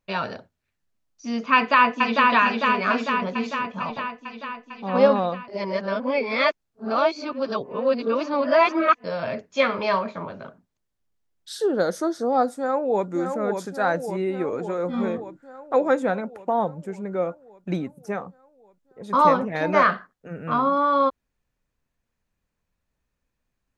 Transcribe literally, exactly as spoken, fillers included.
不要的，就是它炸鸡就是炸鸡，然后薯条就是薯条。我又人家人家东西我都我就为什么我都爱买的酱料什么的。是的，说实话，虽然我比如说吃炸鸡，有的时候也会，啊，我很喜欢那个 plum，就是那个李子酱，也是甜哦，甜的。真的啊嗯嗯。哦。